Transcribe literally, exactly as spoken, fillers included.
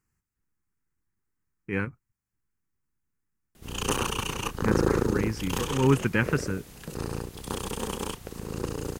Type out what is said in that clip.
Yeah, that's crazy. What, what was the deficit?